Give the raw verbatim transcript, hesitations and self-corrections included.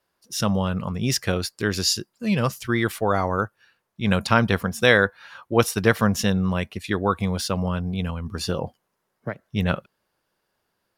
someone on the East Coast, there's a, you know, three or four hour, you know, time difference there. What's the difference in like, if you're working with someone, you know, in Brazil, right? You know,